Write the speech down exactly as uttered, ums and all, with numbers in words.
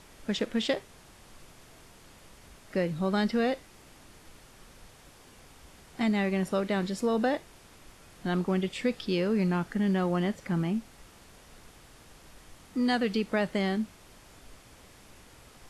Push it, push it. Good. Hold on to it. And now you're going to slow it down just a little bit. And I'm going to trick you. You're not going to know when it's coming. Another deep breath in.